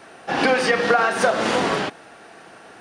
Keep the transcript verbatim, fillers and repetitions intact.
Deuxième place.